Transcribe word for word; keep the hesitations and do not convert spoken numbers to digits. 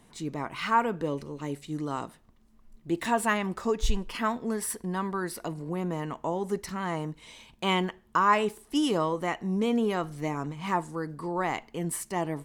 about how to build a life you love. Because I am coaching countless numbers of women all the time, and I feel that many of them have regret instead of